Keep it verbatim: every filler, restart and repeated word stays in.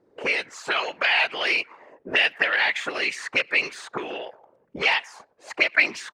kids so badly that they're actually skipping school. Yes, skipping school.